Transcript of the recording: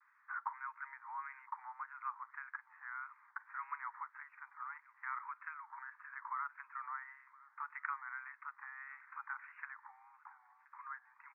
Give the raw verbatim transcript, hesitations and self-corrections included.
Cum ne-au primit oamenii, cum am ajuns la hotel, câți, câți români au fost aici pentru noi, iar hotelul cum este decorat pentru noi, toate camerele, toate, toate afișele cu, cu, cu noi din timp.